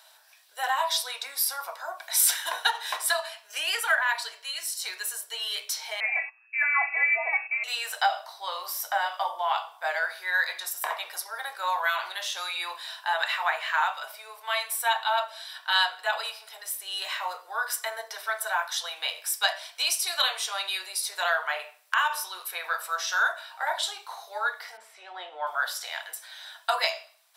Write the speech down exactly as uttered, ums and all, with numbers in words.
that actually do serve a purpose. So these are actually, these two, this is the tin. These up close um, a lot better here in just a second, because we're going to go around. I'm going to show you um, how I have a few of mine set up. Um, that way you can kind of see how it works and the difference it actually makes. But these two that I'm showing you, these two that are my absolute favorite for sure, are actually cord concealing warmer stands. Okay.